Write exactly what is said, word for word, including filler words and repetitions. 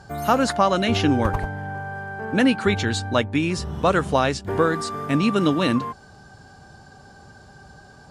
How does pollination work? Many creatures, like bees, butterflies, birds, and even the wind,